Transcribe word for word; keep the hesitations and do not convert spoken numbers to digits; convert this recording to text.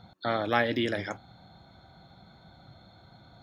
เอ่อ ไลน์ ไอ ดี อะไรครับ